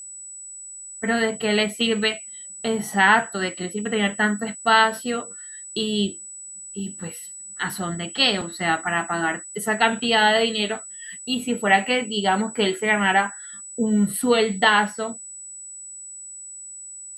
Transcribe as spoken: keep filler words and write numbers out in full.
Pero ¿de qué le sirve? Exacto, ¿de qué le sirve tener tanto espacio y, y pues, ¿a son de qué? O sea, para pagar esa cantidad de dinero. Y si fuera que, digamos, que él se ganara un sueldazo,